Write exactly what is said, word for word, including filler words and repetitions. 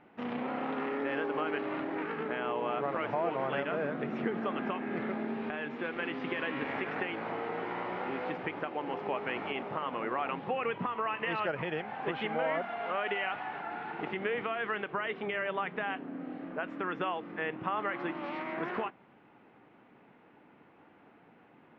And at the moment, our uh, Pro Sports leader, who's on the top, has uh, managed to get into sixteenth. He's just picked up one more spot, being Ian Palmer. We're right on board with Palmer right now. He's got to hit him, push him wide. Oh dear. If you move over in the braking area like that, that's the result. And Palmer actually was quite...